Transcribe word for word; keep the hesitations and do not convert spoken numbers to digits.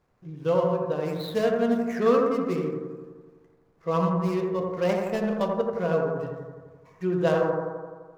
Lord, thy servant surely be, from the oppression of the proud do thou